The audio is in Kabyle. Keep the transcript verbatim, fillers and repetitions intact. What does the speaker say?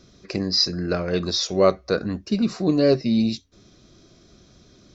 Akken selleɣ i leṣwat n tilifunat i yeččuren.